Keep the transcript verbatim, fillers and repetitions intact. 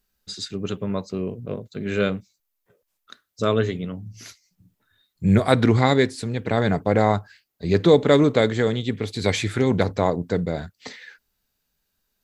se si dobře pamatuju, jo, takže záleží, no. No a druhá věc, co mě právě napadá, je to opravdu tak, že oni ti prostě zašifrují data u tebe